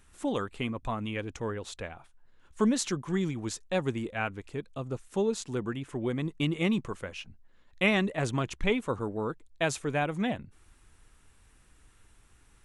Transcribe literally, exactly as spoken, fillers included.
Fuller came upon the editorial staff, for Mister Greeley was ever the advocate of the fullest liberty for women in any profession, and as much pay for her work as for that of men.